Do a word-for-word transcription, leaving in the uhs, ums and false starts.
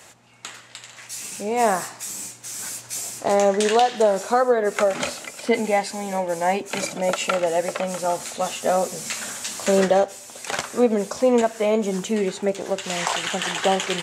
Yeah. And we let the carburetor parts sit in gasoline overnight just to make sure that everything's all flushed out and cleaned up. We've been cleaning up the engine too, just to make it look nice. There's a bunch of gunk and